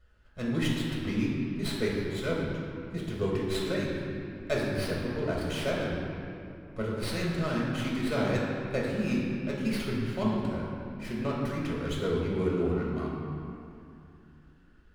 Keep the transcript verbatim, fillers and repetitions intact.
and wished to be his faithful servant, his devoted slave, as inseparable as a shadow. But at the same time she desired that he, at least when he fondled her, should not treat her as though he were lord and master.